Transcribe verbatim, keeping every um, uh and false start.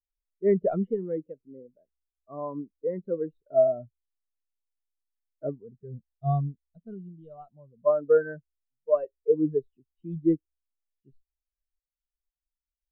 Darren, I'm just gonna recap the main event. Um, Darren Silver's uh, um, I thought it was gonna be a lot more of a barn burner, but it was a strategic, just